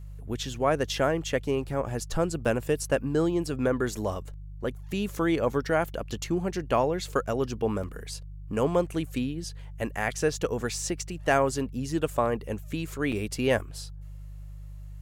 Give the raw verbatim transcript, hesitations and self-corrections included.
which is why the Chime checking account has tons of benefits that millions of members love, like fee-free overdraft up to two hundred dollars for eligible members, no monthly fees, and access to over sixty thousand easy-to-find and fee-free A T Ms.